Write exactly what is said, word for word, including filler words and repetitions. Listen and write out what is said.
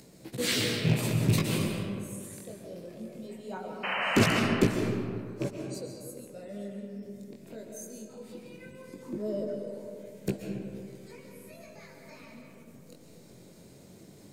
Maybe I'll so sleep better for sleep. But